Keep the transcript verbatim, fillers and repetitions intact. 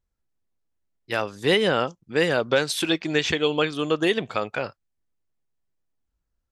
Ya veya veya ben sürekli neşeli olmak zorunda değilim kanka.